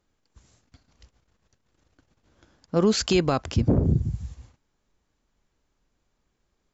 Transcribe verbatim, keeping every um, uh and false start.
русские бабки